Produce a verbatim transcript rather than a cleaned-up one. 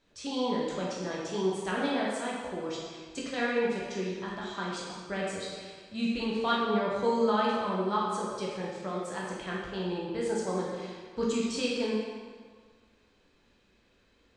of twenty nineteen, standing outside court, declaring victory at the height of Brexit. You've been fighting your whole life on lots of different fronts as a campaigning businesswoman, but you've taken